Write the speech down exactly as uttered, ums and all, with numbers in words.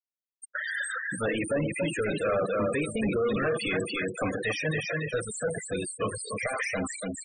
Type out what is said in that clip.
The event featured a debating girl review competition as a synthesis of attractions and